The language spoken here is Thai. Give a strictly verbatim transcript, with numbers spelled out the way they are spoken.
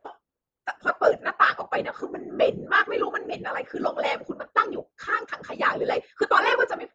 แต่พอเปิดหน้าต่างออกไปเนี่ยคือมันเหม็นมากไม่รู้มันเหม็นอะไรคือโรงแรมคุณมันตั้งอยู่ข้างถังขยะหรืออะไรคือตอนแรกว่าจะไม่